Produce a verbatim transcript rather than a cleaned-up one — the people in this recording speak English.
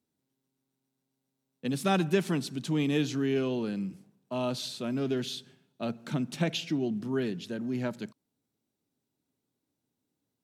And it's not a difference between Israel and us. I know there's a contextual bridge that we have to